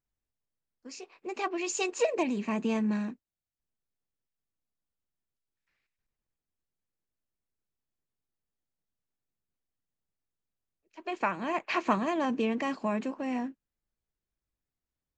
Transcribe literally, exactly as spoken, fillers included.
不是，那它不是现进的理发店吗？它被妨碍，它妨碍了别人干活儿就会啊。